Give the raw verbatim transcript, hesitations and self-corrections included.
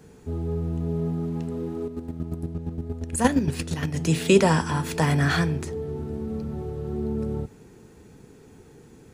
Sanft landet die Feder auf deiner Hand.